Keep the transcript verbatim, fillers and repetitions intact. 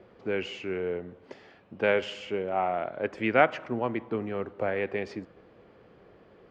das, das atividades que no âmbito da União Europeia têm sido